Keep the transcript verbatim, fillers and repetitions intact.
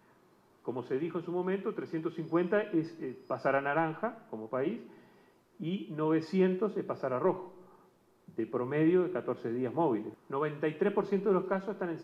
Como se dijo en su momento, trescientos cincuenta es eh, pasar a naranja como país y novecientos es pasar a rojo, de promedio de catorce días móviles. noventa y tres por ciento de los casos están en